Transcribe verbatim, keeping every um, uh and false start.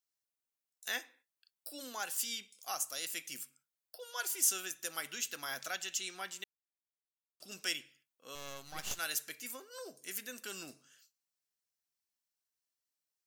E? Cum ar fi asta, efectiv? Cum ar fi să vezi, te mai duci, te mai atrage ce imagine cumperi uh, mașina respectivă? Nu, evident că nu.